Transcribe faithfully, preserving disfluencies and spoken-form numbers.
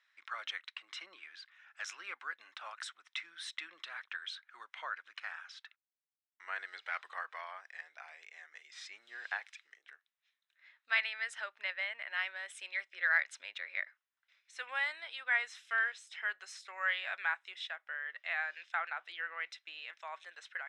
The project continues as Leah Britton talks with two student actors who are part of the cast. My name is Babakar Ba, and I am a senior acting major. My name is Hope Niven, and I'm a senior theater arts major here. So when you guys first heard the story of Matthew Shepard and found out that you were going to be involved in this production,